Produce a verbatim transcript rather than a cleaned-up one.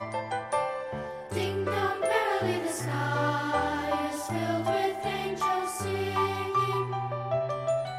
Ding dong merrily, the sky is filled with angels singing.